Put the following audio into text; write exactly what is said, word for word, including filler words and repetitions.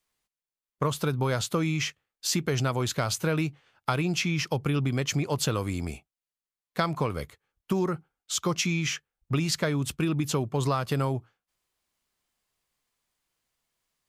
Prostred boja stojíš, sypeš na vojská strely a rinčíš o prilby mečmi oceľovými. Kamkoľvek, tur, skočíš, blízkajúc prilbicou pozlátenou,